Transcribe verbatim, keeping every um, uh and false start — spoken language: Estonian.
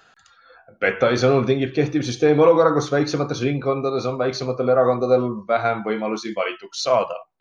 Petai sõnul tingib kehtiv süsteem olukorra, kus väiksemates ringkondades on väiksematel erakondadel vähem võimalusi valituks saada.